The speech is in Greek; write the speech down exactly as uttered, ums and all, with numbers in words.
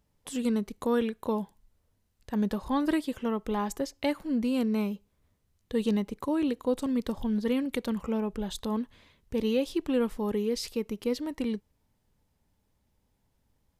τους γενετικό υλικό. Τα μυτοχόνδρια και οι χλωροπλάστες έχουν ντι εν έι. Το γενετικό υλικό των μυτοχονδρίων και των χλωροπλαστών περιέχει πληροφορίες σχετικές με τη λειτουργία